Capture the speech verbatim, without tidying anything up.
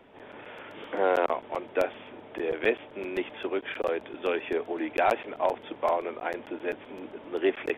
äh, und dass der Westen nicht zurückscheut, solche Oligarchen aufzubauen und einzusetzen, reflektiert